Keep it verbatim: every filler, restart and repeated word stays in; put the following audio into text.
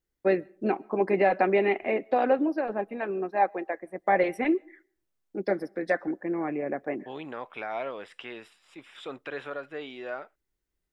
pues no, como que ya también eh, todos los museos al final uno se da cuenta que se parecen, entonces pues ya como que no valía la pena. Uy, no, claro, es que si son tres horas de ida,